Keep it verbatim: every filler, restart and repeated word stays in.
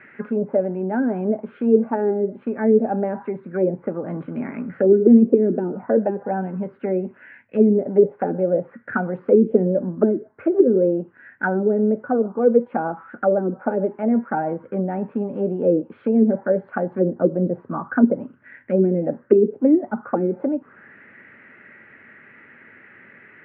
nineteen seventy-nine, she had she earned a master's degree in civil engineering. So we're going to hear about her background and history in this fabulous conversation. But pivotally, uh, when Mikhail Gorbachev allowed private enterprise in nineteen eighty-eight, she and her first husband opened a small company. They rented a basement, acquired some